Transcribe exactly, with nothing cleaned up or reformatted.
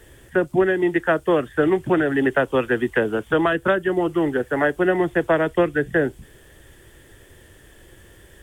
să punem indicator, să nu punem limitator de viteză, să mai tragem o dungă, să mai punem un separator de sens.